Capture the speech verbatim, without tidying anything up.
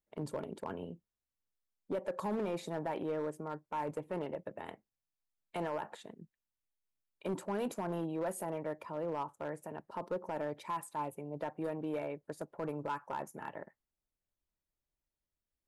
in twenty twenty. Yet the culmination of that year was marked by a definitive event, an election. In twenty twenty, U S Senator Kelly Loeffler sent a public letter chastising the W N B A for supporting Black Lives Matter.